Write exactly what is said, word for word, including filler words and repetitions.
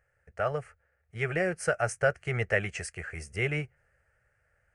металлов являются остатки металлических изделий,